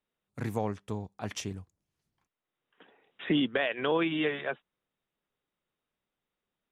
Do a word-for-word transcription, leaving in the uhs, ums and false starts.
rivolto al cielo? Sì, beh, noi